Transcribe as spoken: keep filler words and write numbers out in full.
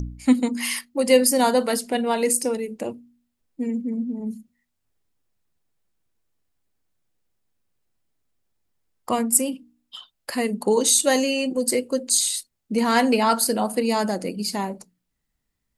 मुझे भी सुना दो बचपन वाली स्टोरी तो। हम्म हम्म हम्म। कौन सी? खरगोश वाली मुझे कुछ ध्यान नहीं, आप सुनाओ फिर याद आ जाएगी शायद।